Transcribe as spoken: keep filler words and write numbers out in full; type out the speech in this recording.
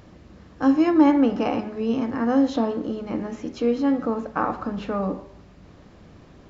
a few men may get angry and others join in and the situation goes out of control